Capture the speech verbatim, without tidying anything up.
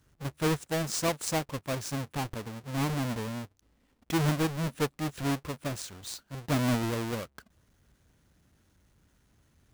the faithful, self-sacrificing faculty now numbering two hundred fifty-three professors have done the real work.